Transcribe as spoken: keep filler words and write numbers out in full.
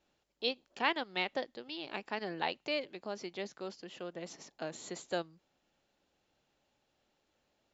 it kind of mattered to me. I kind of liked it because it just goes to show there's a system.